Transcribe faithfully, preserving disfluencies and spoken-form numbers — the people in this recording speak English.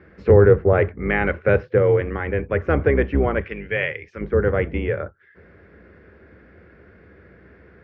sort of like manifesto in mind, and like something that you want to convey, some sort of idea.